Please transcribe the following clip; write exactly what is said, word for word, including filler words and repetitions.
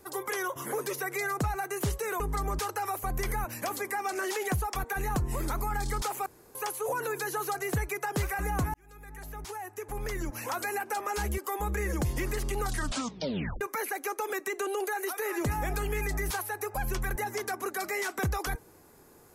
cumprindo, muitos seguiram bala, desistiram. O promotor tava fatigado, eu ficava nas minhas só batalhar. Agora que eu tô fatigado, suando, invejoso a dizer que tá me calhando. E o nome cresceu bué, tipo milho. A velha tá like como brilho e diz que não acredito. Eu penso que eu tô metido num grande espelho. Em dois mil e dezessete eu quase perdi a vida porque alguém apertou o gatilho.